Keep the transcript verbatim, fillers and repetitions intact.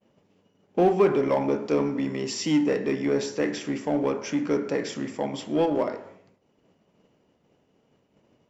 Over the longer term, we may see that the U S tax reform will trigger tax reforms worldwide.